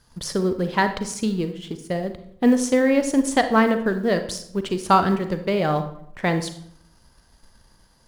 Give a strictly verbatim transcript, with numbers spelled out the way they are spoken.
"Absolutely had to see you," she said, and the serious and set line of her lips, which he saw under the veil, trans